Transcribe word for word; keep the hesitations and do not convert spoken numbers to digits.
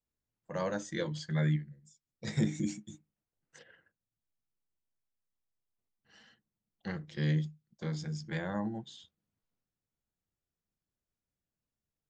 Por ahora sigamos en la adivinanza. Ok, entonces veamos.